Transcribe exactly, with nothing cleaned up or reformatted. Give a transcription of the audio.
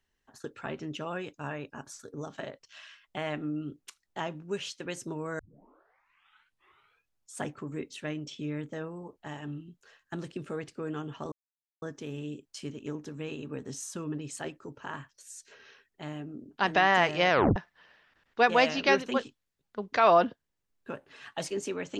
absolute pride and joy. I absolutely love it. Um, I wish there was more cycle routes around here, though. Um, I'm looking forward to going on holiday to the Ile de Ré, where there's so many cycle paths. Um, I and, bet, uh, yeah. Where, yeah, where did you go? Thinking... What... Oh, go on. Go on. I was going to say we're thinking.